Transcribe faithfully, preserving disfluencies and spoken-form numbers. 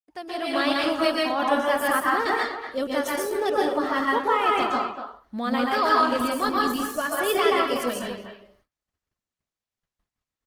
त मेरो माइक्रोवेभ अर्डरका साथमा एउटा सुन्दर उपहार पाए त मलाई त अहिलेसम्म विश्वासै लागेको छैन।